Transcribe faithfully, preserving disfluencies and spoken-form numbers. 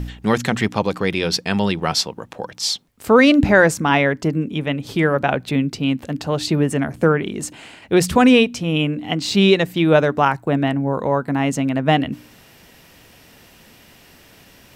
North Country Public Radio's Emily Russell reports. Farine Paris-Meyer didn't even hear about Juneteenth until she was in her thirties. It was twenty eighteen, and she and a few other Black women were organizing an event in